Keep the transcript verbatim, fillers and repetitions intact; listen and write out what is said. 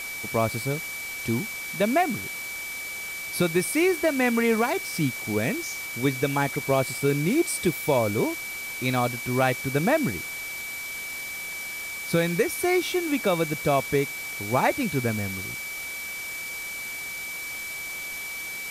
processor to the memory. So this is the memory write sequence which the microprocessor needs to follow in order to write to the memory. So in this session we cover the topic writing to the memory.